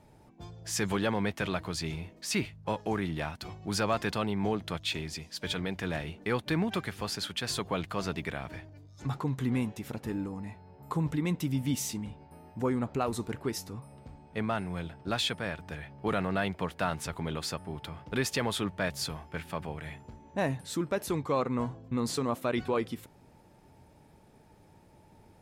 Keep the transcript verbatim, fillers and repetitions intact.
Se vogliamo metterla così, sì, ho origliato. Usavate toni molto accesi, specialmente lei, e ho temuto che fosse successo qualcosa di grave. Ma complimenti, fratellone. Complimenti vivissimi. Vuoi un applauso per questo? Emmanuel, lascia perdere. Ora non ha importanza come l'ho saputo. Restiamo sul pezzo, per favore. Eh, sul pezzo un corno. Non sono affari tuoi chi fa...